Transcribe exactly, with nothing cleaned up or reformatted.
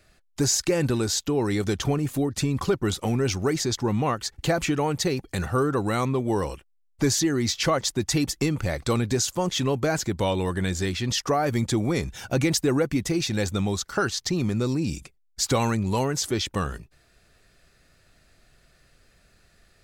The scandalous story of the twenty fourteen Clippers owner's racist remarks captured on tape and heard around the world. The series charts the tape's impact on a dysfunctional basketball organization striving to win against their reputation as the most cursed team in the league. Starring Lawrence Fishburne.